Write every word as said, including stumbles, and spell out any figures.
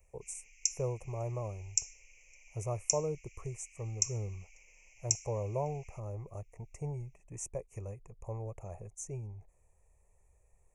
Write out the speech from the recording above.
thoughts filled my mind as I followed the priest from the room, and for a long time I continued to speculate upon what I had seen.